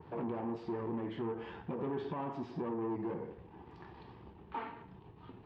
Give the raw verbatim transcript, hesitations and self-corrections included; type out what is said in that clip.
and down the scale to make sure that the response is still really good.